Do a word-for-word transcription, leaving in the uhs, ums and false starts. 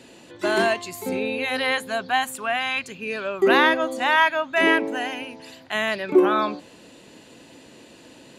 But you see, it is the best way to hear a raggle-taggle band play an impromptu